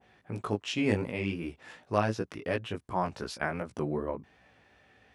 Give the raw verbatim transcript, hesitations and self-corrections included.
and Colchian Aeae lies at the edge of Pontus and of the world.